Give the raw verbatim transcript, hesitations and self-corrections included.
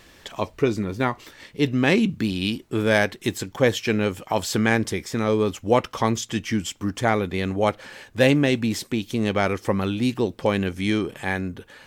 of prisoners. Now, it may be that it's a question of, of semantics. In other words, what constitutes brutality and what they may be speaking about it from a legal point of view, and